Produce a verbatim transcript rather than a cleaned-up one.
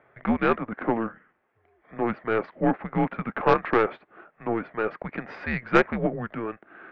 go down to the color noise mask, or if we go to the contrast noise mask, we can see exactly what we're doing.